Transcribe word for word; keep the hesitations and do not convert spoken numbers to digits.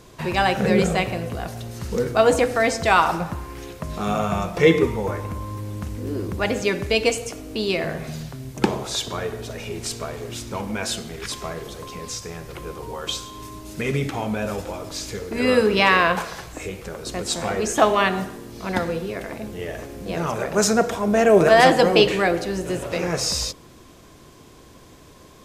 We got like thirty seconds left. What? What was your first job? Uh, paperboy. Ooh, what is your biggest fear? Oh, spiders. I hate spiders. Don't mess with me with spiders. I can't stand them. They're the worst. Maybe palmetto bugs too. They're Ooh, yeah. I hate those. That's but right. Spiders. We saw one on our way here, right? Yeah. yeah no, that wasn't a palmetto. That, well, was, that was a, a big roach. It was this big. Yes.